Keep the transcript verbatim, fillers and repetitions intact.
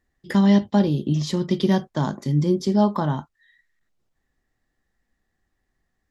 イカはやっぱり印象的だった。全然違うから。